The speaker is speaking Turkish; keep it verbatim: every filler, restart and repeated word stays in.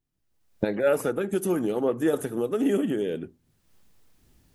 Yani Galatasaray'dan kötü oynuyor ama diğer takımlardan iyi oynuyor yani.